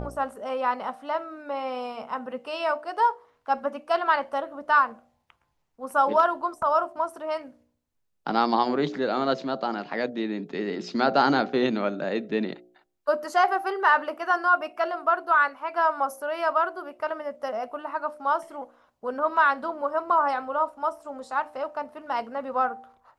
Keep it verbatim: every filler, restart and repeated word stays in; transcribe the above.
مسلسل يعني افلام آه، امريكيه وكده، كانت بتتكلم عن التاريخ بتاعنا، وصوروا جم صوروا في مصر هنا. انا ما عمريش للامانه سمعت عن الحاجات دي, دي انت سمعت عنها فين ولا ايه الدنيا؟ كنت شايفه فيلم قبل كده ان هو بيتكلم برضو عن حاجه مصريه، برضو بيتكلم ان الت... كل حاجه في مصر و... وان هم عندهم مهمه وهيعملوها في مصر ومش عارفه ايه، وكان فيلم اجنبي برضو.